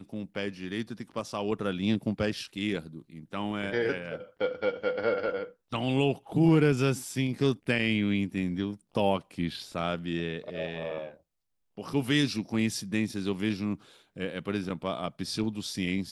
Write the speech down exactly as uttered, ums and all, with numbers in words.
com o pé direito e tem que passar outra linha com o pé esquerdo. Então é, é... são loucuras assim que eu tenho, entendeu? Toques, sabe? É, é... Porque eu vejo coincidências, eu vejo, é, é, por exemplo, a, a pseudociência